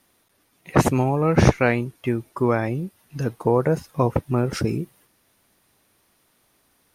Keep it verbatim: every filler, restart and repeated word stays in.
A smaller shrine to Guanyin, the goddess of mercy.